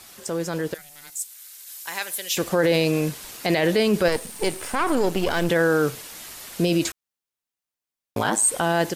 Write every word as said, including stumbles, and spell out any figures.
It's always under thirty minutes. I haven't finished recording and editing, but it probably will be under maybe twenty less. Uh,